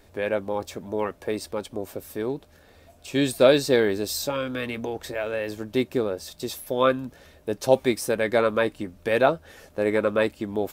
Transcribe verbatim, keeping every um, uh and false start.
better, much more at peace, much more fulfilled. Choose those areas. There's so many books out there. It's ridiculous. Just find the topics that are going to make you better, that are going to make you more